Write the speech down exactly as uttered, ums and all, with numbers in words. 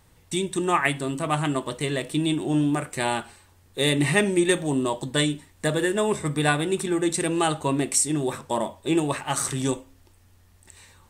diintu noocay doontaba ha noqotay laakiin nin uun markaa hamile buu noqday dabadeedna wuxuu bilaabay ninkii loo dhihi jiray Malcolm X inuu wax qoro inuu wax akhriyo